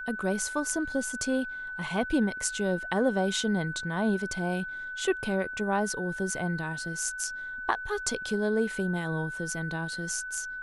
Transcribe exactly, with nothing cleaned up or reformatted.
A graceful simplicity, a happy mixture of elevation and naivete should characterize authors and artists, but particularly female authors and artists.